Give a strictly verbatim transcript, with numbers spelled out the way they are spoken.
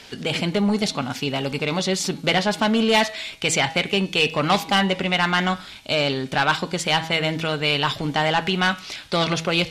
de gente muy desconocida. Lo que queremos es ver a esas familias, que se acerquen, que conozcan de primera mano el trabajo que se hace dentro de la Junta de la Pima, todos los proyectos